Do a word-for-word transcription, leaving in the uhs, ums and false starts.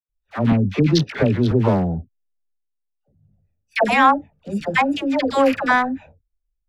are my biggest treasures of all. 小朋友，你喜欢今天的故事吗？